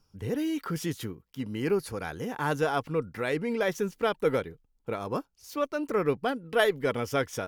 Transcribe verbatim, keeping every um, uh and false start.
धेरै खुसी छु कि मेरो छोराले आज आफ्नो ड्राइभिङ लाइसेन्स प्राप्त गर्यो र अब स्वतन्त्र रूपमा ड्राइभ गर्न सक्छ।